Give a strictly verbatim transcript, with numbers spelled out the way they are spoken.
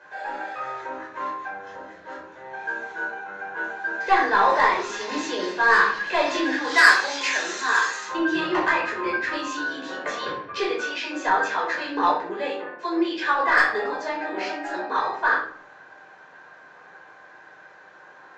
让老板醒醒吧，该进入大工程了。今天用爱主人吹洗一体机，这个机身小巧，吹毛不累，风力超大，能够钻入深层毛发。